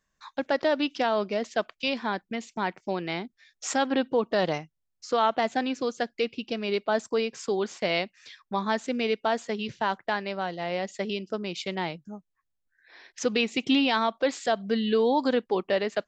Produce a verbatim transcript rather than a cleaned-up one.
और पता है अभी क्या हो गया है, सबके हाथ में स्मार्टफोन है, सब रिपोर्टर है। सो आप ऐसा नहीं सोच सकते ठीक है मेरे पास कोई एक सोर्स है, वहां से मेरे पास सही फैक्ट आने वाला है या सही इंफॉर्मेशन आएगा। सो बेसिकली यहाँ पर सब लोग रिपोर्टर है,